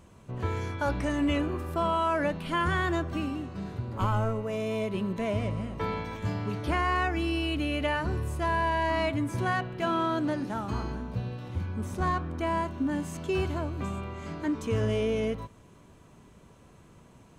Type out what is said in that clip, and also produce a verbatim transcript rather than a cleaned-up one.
A canoe for a canopy, our wedding bed. We carried it outside and slept on the lawn, and slapped at mosquitoes until it